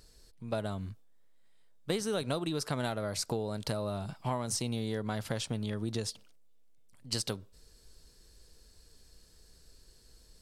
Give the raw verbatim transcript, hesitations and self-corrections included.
But um, basically, like, nobody was coming out of our school until uh, Harwan's senior year, my freshman year. We just, just a